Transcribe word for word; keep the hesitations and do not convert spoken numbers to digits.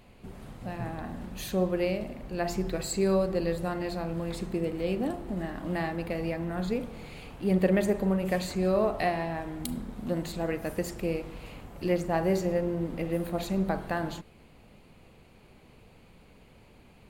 sobre la situació de les dones al municipi de Lleida, una, una mica de diagnosi, i en termes de comunicació, eh, doncs la veritat és que les dades eren, eren força impactants.